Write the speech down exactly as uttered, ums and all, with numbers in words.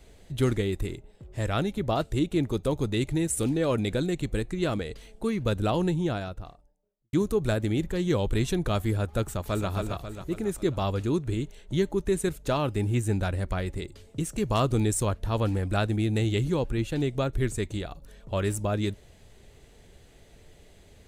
जुड़ गए थे। हैरानी की बात थी कि इन कुत्तों को देखने, सुनने और निगलने की प्रक्रिया में कोई बदलाव नहीं आया था। यूं तो व्लादिमीर का ये ऑपरेशन काफी हद तक सफल रहा था, लेकिन इसके बावजूद भी ये कुत्ते सिर्फ चार दिन ही जिंदा रह पाए थे। इसके बाद उन्नीस सौ अट्ठावन में व्लादिमीर ने यही ऑपरेशन एक बार फिर से किया और इस बार ये